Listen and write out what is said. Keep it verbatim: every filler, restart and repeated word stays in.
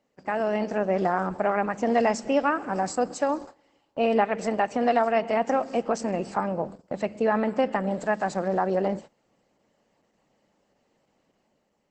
dentro de la programación de La Espiga, a las ocho, eh, la representación de la obra de teatro Ecos en el fango, que efectivamente también trata sobre la violencia.